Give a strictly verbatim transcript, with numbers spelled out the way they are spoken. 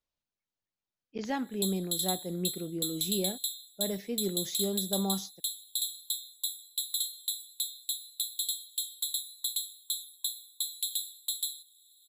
És àmpliament usat en microbiologia per a fer dilucions de mostres.